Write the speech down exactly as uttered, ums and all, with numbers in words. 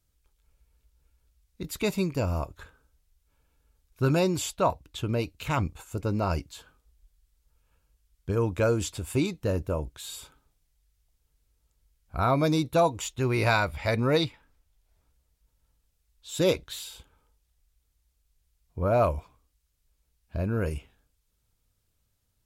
It's getting dark. The men stop to make camp for the night. Bill goes to feed their dogs. "How many dogs do we have, Henry?" "Six." "Well, Henry,